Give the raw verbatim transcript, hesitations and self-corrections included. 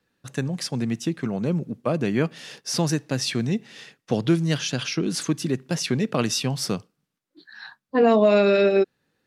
certainement qui sont des métiers que l'on aime ou pas d'ailleurs, sans être passionné. Pour devenir chercheuse, faut-il être passionné par les sciences ? Alors, euh,